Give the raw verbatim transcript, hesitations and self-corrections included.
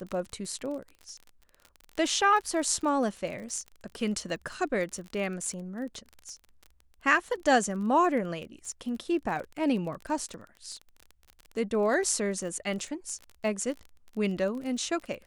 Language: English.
above two stories. The shops are small affairs, akin to the cupboards of Damascene merchants. Half a dozen modern ladies can keep out any more customers. The door serves as entrance, exit, window, and showcase.